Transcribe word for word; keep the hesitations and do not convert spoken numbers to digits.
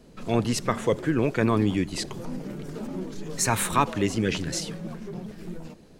en disent parfois plus long qu'un ennuyeux discours. Ça frappe les imaginations.